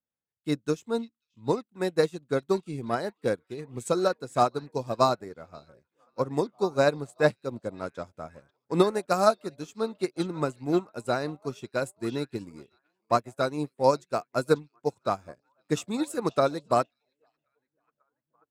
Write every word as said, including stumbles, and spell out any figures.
कि दुश्मन मुल्क में दहशतगर्दों की हिमायत करके मुसल्लह तसादम को हवा दे रहा है और मुल्क को गैर मुस्तहकम करना चाहता है। उन्होंने कहा कि दुश्मन के इन मज़मूम अज़ाइम को शिकस्त देने के लिए पाकिस्तानी फौज का अज़म पुख्ता है। कश्मीर से मुतालिक बात